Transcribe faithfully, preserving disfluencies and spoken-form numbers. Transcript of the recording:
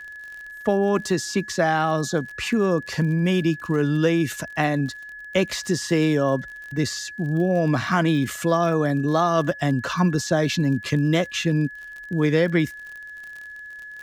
four to six hours of pure comedic relief and ecstasy of this warm honey flow and love and conversation and connection with everything.